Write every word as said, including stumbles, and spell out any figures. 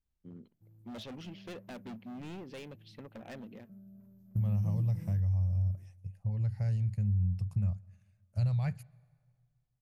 ما سابوش الفرقه بجنيه زي ما كريستيانو كان عامل يعني. ما انا هقول لك حاجه ه... يعني هقول لك حاجه يمكن تقنعك. انا معاك